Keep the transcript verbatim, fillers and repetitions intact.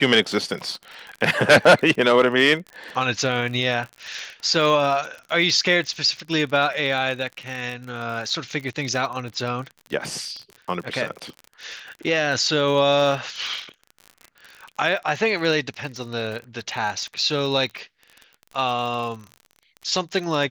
human existence. You know what I mean? On its own, yeah. So uh, are you scared specifically about A I that can uh, sort of figure things out on its own? Yes, one hundred percent. Okay. Yeah, so uh, I I think it really depends on the, the task. So like um, something like